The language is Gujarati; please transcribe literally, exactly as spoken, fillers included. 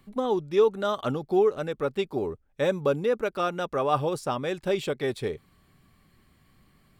ઉદ્યોગના અનુકૂળ અને પ્રતિકૂળ એમ બંને પ્રકારના પ્રવાહો સામેલ થઈ શકે છે.